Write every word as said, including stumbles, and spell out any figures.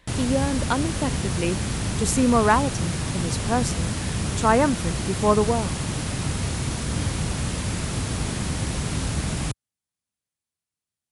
He yearned unaffectedly to see morality in his person triumphant before the world.